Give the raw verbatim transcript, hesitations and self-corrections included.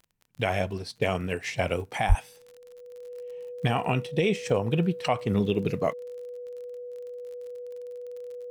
Diabolus down their shadow path. Now, on today's show, I'm going to be talking a little bit about